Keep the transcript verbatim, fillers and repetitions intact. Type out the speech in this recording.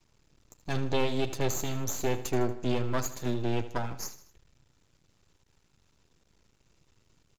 and it seems to be mostly bronze.